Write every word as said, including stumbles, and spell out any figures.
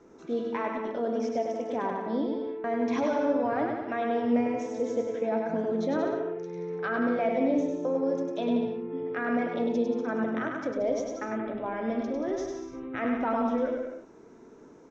speak at the Early Steps Academy. And hello everyone, my name is Lisipriya Khamuja. I'm eleven years old and I'm an Indian climate activist and environmentalist and founder